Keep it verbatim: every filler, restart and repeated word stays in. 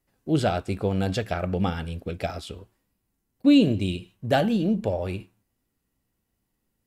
usati con Giacarbo Mani in quel caso. Quindi da lì in poi